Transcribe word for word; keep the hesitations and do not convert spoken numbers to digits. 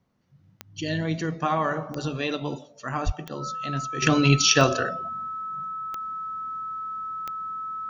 Generator power was available for hospitals and a special needs shelter.